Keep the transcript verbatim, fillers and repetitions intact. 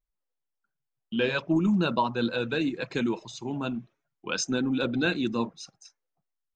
لا يقولون بعد الآباء أكلوا حصرما وأسنان الأبناء ضرست.